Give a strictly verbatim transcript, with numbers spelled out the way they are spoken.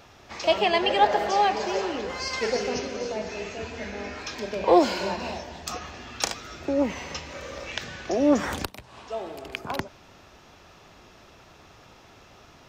K K, let me get off the floor, please. Oh. Ooh. Ooh.